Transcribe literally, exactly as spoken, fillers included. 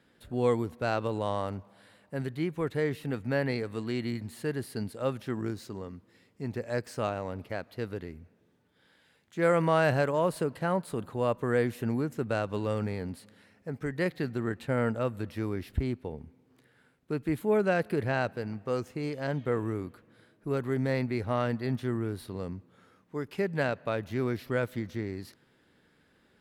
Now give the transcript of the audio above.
war with Babylon, and the deportation of many of the leading citizens of Jerusalem into exile and captivity. Jeremiah had also counseled cooperation with the Babylonians and predicted the return of the Jewish people. But before that could happen, both he and Baruch, who had remained behind in Jerusalem, were kidnapped by Jewish refugees